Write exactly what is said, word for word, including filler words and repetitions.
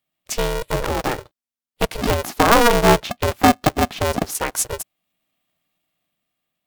teen, and older. It contains foul language and fat depictions of sexes.